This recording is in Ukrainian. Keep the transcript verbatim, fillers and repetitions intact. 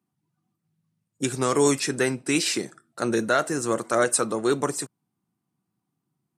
Ігноруючи День тиші, кандидати звертаються до виборців